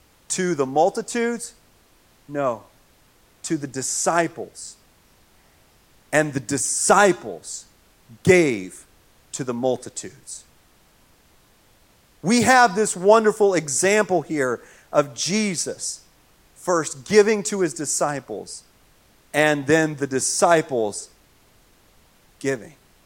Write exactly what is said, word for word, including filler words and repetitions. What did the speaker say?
To the multitudes? No. To the disciples. And the disciples gave to the multitudes. We have this wonderful example here of Jesus first giving to his disciples and then the disciples giving.